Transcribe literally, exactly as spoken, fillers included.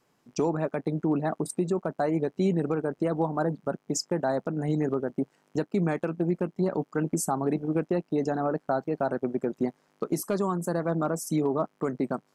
Job है, cutting tool है, उसकी जो कटाई गति निर्भर करती है वो हमारे वर्कपीस के डाय पर नहीं निर्भर करती, जबकि मेटल पे भी करती है, उपकरण की सामग्री पे भी करती है, किए जाने वाले खाद के कार्य पे भी करती है। तो इसका जो आंसर है वह हमारा सी होगा ट्वेंटी का।